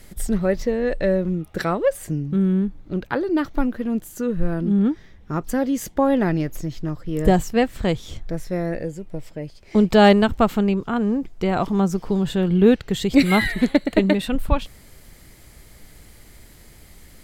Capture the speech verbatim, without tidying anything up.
Wir sitzen heute ähm, draußen mhm. und alle Nachbarn können uns zuhören. Mhm. Hauptsache, die spoilern jetzt nicht noch hier. Das wäre frech. Das wäre äh, super frech. Und dein Nachbar von nebenan, der auch immer so komische Lötgeschichten macht, könnte ich mir schon vorstellen.